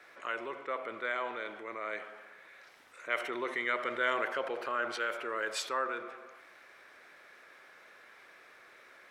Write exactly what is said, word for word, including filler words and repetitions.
I looked up and down, and when I, after looking up and down a couple times after I had started,